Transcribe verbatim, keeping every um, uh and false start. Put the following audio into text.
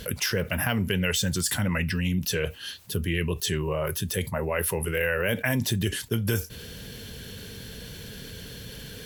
trip and haven't been there since. It's kind of my dream to to be able to uh, to take my wife over there and, and to do the, the